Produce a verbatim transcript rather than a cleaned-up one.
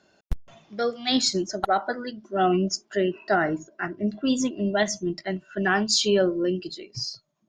Both nations have rapidly growing trade ties and increasing investment and financial linkages.